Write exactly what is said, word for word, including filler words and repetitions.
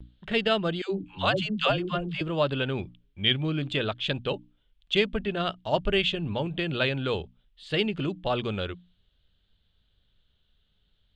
Qaeda మరియు మాజీ Taliban తీవ్రవాదులను నిర్మూలించే లక్ష్యంతో చేపట్టిన ఆపరేషన్ మౌంటైన్ లయన్లో సైనికులు పాల్గొన్నారు.